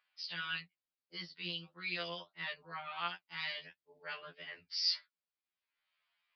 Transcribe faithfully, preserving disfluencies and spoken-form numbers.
on is being real and raw and relevant.